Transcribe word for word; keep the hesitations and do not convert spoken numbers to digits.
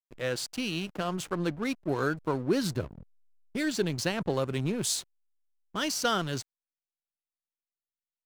S T comes from the Greek word for wisdom. Here's an example of it in use. My son is